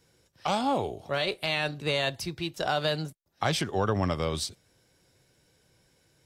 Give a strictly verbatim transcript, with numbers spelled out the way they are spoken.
Oh. Right? And they had two pizza ovens. I should order one of those.